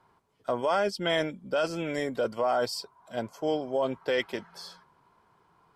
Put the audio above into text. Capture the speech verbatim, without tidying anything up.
A wise man doesn't need advice and fool won't take it.